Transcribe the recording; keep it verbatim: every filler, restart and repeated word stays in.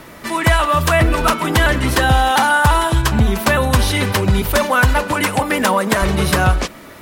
Kuli abakwenu bakunyandisha nife ushiku nife mwana kuli umi na wanyandisha